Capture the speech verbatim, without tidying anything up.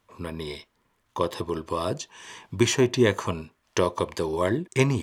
নিয়ে কথা বলবো আজ। বিষয়টি এখন টক অব দ্য ওয়ার্ল্ড। এ নিয়ে